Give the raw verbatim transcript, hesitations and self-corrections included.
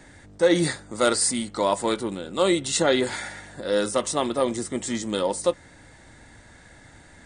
tej wersji koła fortuny. No i dzisiaj e, zaczynamy tam, gdzie skończyliśmy ostatnio.